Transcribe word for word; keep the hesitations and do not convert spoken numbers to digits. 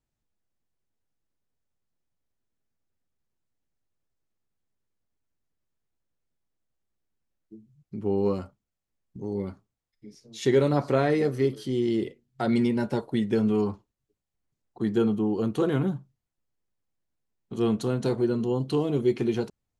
Boa, boa. Chegando na praia, vê que a menina tá cuidando, cuidando do Antônio, né? O Antônio tá cuidando do Antônio, vê que ele já